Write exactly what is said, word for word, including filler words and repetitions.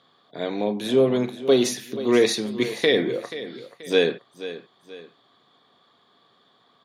I'm observing passive-aggressive behavior. The